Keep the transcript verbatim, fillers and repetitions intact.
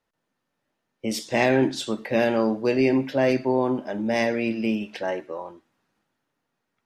His parents were Colonel William Claiborne and Mary Lee Claiborne.